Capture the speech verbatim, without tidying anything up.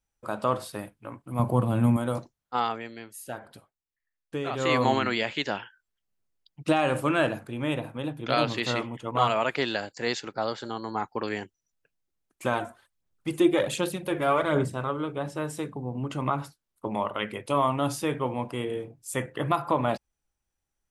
catorce, no, no me acuerdo el número Ah, bien, bien. exacto. Ah, sí, Pero, más o menos mm, viejita. claro, fue una de las primeras. A mí las primeras Claro, me sí, sí. gustaron mucho No, la más. verdad que la tres o la catorce no, no me acuerdo bien. Claro. Viste que yo siento que ahora Bizarrap lo que hace hace como mucho más como requetón, no sé, como que se, es más comercial.